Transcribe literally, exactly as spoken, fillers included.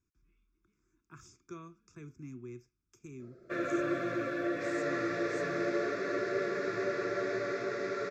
Allgo Clewdnewydd, Cyw.